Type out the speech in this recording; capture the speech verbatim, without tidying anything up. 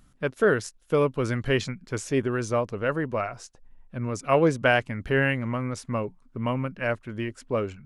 At first, Philip was impatient to see the result of every blast, and was always back and peering among the smoke the moment after the explosion.